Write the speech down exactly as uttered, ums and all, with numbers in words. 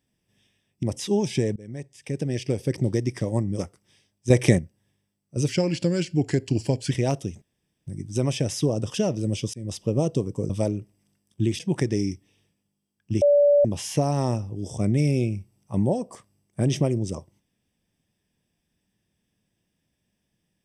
מצאו שבאמת קטמין יש לו אפקט נוגד דיכאון מאוד. זה כן. אז אפשר להשתמש בו כתרופה פסיכיאטרית. נגיד, זה מה שעשו עד עכשיו, זה מה שעושים עם הספרבטו וכל, אבל להשתמש בו כדי מסע רוחני עמוק, היה נשמע לי מוזר.